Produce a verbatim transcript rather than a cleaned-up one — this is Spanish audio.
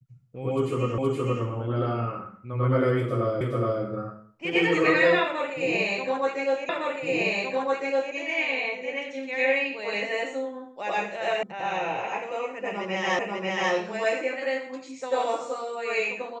Mucho, pero mucho, pero no me la, no me la he visto, la, visto, la verdad. Tiene un problema porque, como te digo, porque, como te digo, tiene, tiene Jim Carrey, pues es un uh, uh, actor fenomenal, fenomenal. Como siempre es muy chistoso, y como